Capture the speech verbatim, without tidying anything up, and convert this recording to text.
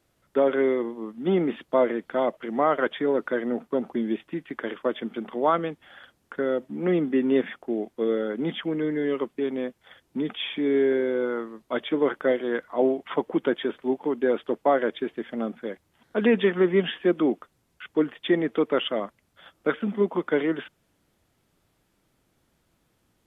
Dar mie mi se pare ca primar, acela care ne ocupăm cu investiții, care facem pentru oameni, că nu e în beneficul uh, nici Uniunii Europene, nici uh, acelor care au făcut acest lucru de a stopare acestei finanțări. Alegerile vin și se duc și politicienii tot așa. Dar sunt lucruri care ele